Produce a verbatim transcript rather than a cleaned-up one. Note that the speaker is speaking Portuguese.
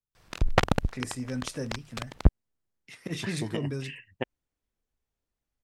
Aquele se vê no Titanic, né? A gente ficou mesmo.